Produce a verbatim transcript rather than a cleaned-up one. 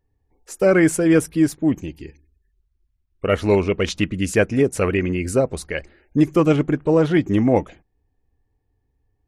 Старые советские спутники. Прошло уже почти пятьдесят лет со времени их запуска, никто даже предположить не мог,